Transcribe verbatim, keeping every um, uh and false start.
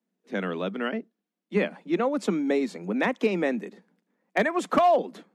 ten or eleven, right? Yeah. You know what's amazing? When that game ended, and it was cold.